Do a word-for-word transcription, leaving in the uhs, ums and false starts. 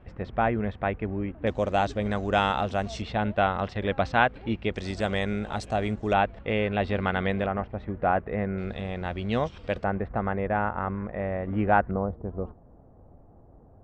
Aquest espai, un espai que vull recordar es va inaugurar als anys seixanta al segle passat i que precisament està vinculat en l'agermanament de la nostra ciutat en, en Avinyó. Per tant, d'esta manera hem eh, lligat no, aquests dos